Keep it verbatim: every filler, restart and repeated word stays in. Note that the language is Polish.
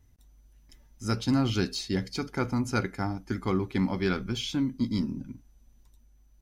Zaczyna żyć, jak ciotka tancerka, tylko lukiem o wiele wyższym i innym.